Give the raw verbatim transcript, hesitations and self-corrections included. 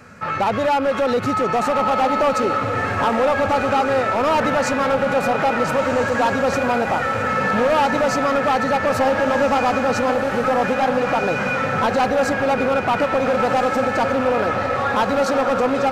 दाबी आम जो लिखीचु दस दफा दाबी तो अच्छी आ मूल कथा जो आम अण आदिवासी मानक जो सरकार निष्पत्ति नहीं आदिवासी मान्यता मूल आदिवासी मानक आज जाक शहे को नब्बे भाग आदिवासी मानक निजर अधिकार मिल पार नहीं। आज आदिवासी पिला जीवन पाठ पढ़ी बेकार अच्छा चाकरी मिलना आदिवासी लोक जमी